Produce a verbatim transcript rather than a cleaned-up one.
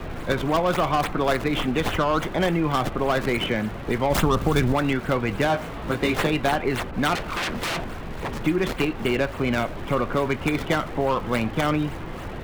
as well as a hospitalization discharge and a new hospitalization. They've also reported one new COVID death, but they say that is not due to state data cleanup. Total COVID case count for Blaine County,